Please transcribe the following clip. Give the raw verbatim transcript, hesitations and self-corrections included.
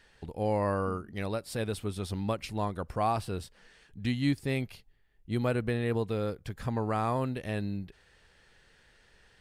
or, you know, let's say this was just a much longer process, do you think you might have been able to, to come around and